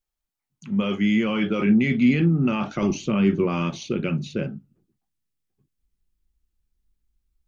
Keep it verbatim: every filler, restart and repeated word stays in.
Mae fi oedd yr unig un na chawsai flas y gansen.